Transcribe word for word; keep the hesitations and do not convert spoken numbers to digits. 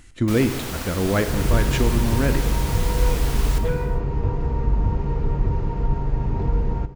Too late. I've got a wife and five children already.